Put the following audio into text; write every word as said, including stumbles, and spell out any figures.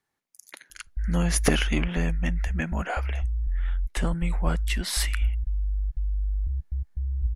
No es terriblemente memorable. Tell me what you see.